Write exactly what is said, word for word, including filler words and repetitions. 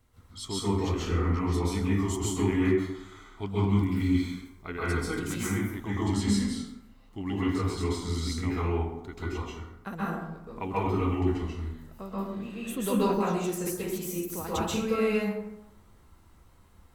Sú to červenou z niekoľko stoviek, odborných aj viacej niekoľko tisíc publikácií vlastne vznikalo tej tlače. Áno. Alebo teda boli tlačení. Sú doklady, že cez päťtisíc tlačí. To je